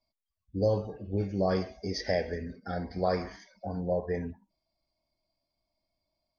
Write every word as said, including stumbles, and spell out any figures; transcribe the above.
Love with life is heaven, and life unloving